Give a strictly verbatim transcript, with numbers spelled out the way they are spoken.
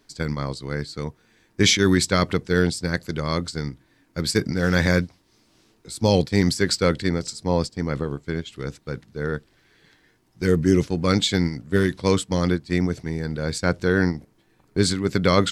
It's ten miles away. So this year we stopped up there and snacked the dogs, and I was sitting there and I had a small team, six dog team. That's the smallest team I've ever finished with, but they're they're a beautiful bunch and very close bonded team with me. And I sat there and visited with the dogs